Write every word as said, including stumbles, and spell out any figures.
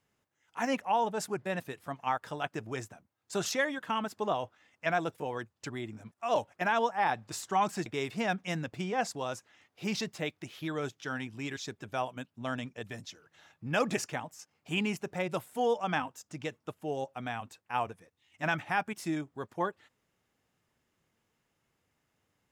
I think all of us would benefit from our collective wisdom. So share your comments below, and I look forward to reading them. Oh, and I will add, the strong suggestion I gave him in the P S was he should take the Hero's Journey Leadership Development Learning Adventure. No discounts. He needs to pay the full amount to get the full amount out of it. And I'm happy to report